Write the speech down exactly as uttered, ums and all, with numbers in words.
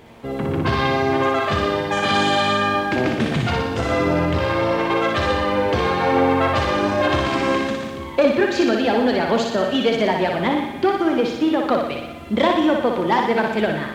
El próximo día uno de agosto y desde la Diagonal, todo el estilo COPE, Radio Popular de Barcelona.